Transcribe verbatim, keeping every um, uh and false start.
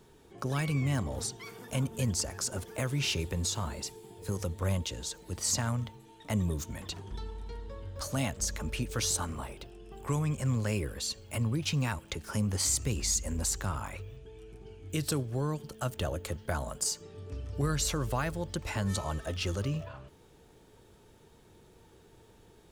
Gliding mammals and insects of every shape and size fill the branches with sound and movement. Plants compete for sunlight, growing in layers and reaching out to claim the space in the sky. It's a world of delicate balance, where survival depends on agility,